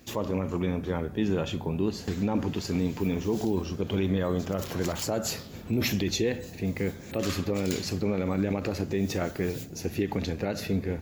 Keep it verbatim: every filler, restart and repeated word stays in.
Foarte mari probleme în prima repriză, a și condus. N-am putut să ne impunem jocul, jucătorii mei au intrat relaxați. Nu știu de ce, fiindcă toate săptămânile, săptămânile le-am atras atenția că să fie concentrați, fiindcă